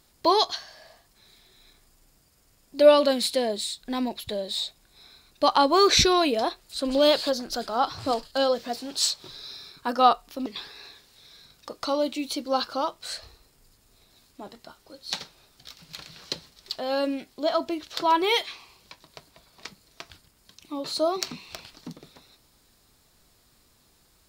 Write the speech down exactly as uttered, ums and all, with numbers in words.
But they're all downstairs and I'm upstairs. But I will show you some late presents I got. Well, early presents I got from got Call of Duty Black Ops. Might be backwards. Um, Little Big Planet. Also.